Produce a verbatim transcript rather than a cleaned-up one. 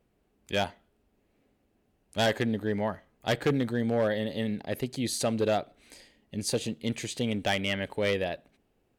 Yeah. I couldn't agree more. I couldn't agree more. And, and I think you summed it up in such an interesting and dynamic way that